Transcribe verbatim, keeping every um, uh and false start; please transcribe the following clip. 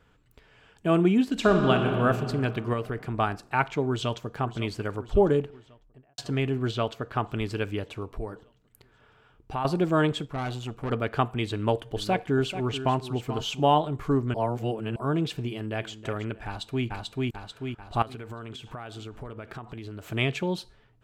Now, when we use the term blended, we're referencing that the growth rate combines actual results for companies that have reported and estimated results for companies that have yet to report. Positive earnings surprises reported by companies in multiple sectors were responsible for the small improvement in earnings for the index during the past week. Positive earnings surprises reported by companies in the financials